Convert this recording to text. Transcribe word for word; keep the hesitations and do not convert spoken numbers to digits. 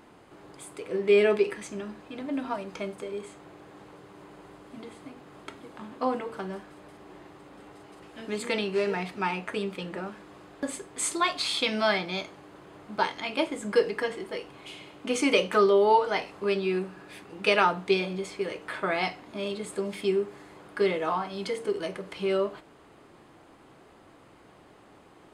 Just take a little bit because you know, you never know how intense that is. And just like put it on. Oh, no colour. Okay. I'm just gonna go in my, my clean finger. There's a slight shimmer in it, but I guess it's good because it's like gives you that glow like when you get out of bed and you just feel like crap and you just don't feel good at all and you just look like a pale